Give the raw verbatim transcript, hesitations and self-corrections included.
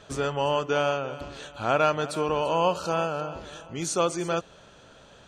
مادر حرم تو رو آخر میسازیم